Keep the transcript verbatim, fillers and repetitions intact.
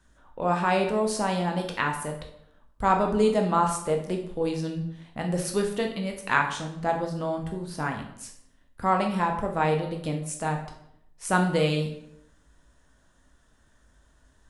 or hydrocyanic acid, probably the most deadly poison and the swiftest in its action that was known to science. Carling had provided against that someday